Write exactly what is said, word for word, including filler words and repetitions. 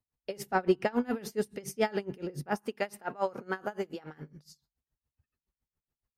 es fabricà una versió especial en què l'esvàstica estava ornada de diamants.